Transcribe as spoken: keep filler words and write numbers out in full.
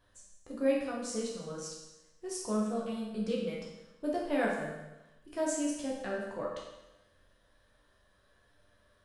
The great conversationalist is scornful and indignant with the paraffin because he is kept out of court.